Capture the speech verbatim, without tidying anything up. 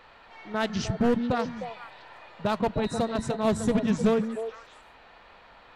na disputa da competição nacional sub dezoito.